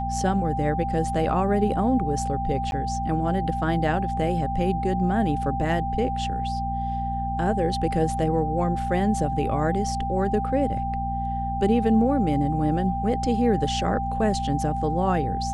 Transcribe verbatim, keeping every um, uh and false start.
Some were there because they already owned Whistler Pictures and wanted to find out if they had paid good money for bad pictures. Others because they were warm friends of the artist or the critic. But even more men and women went to hear the sharp questions of the lawyers